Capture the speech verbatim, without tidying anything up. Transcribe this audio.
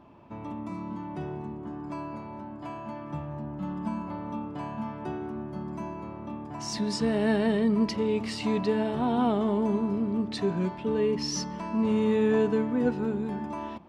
Suzanne takes you down to her place near the river.